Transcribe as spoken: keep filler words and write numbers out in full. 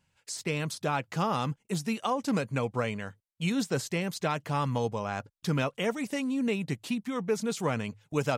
Stamps dot com is the ultimate no-brainer. Use the Stamps dot com mobile app to mail everything you need to keep your business running without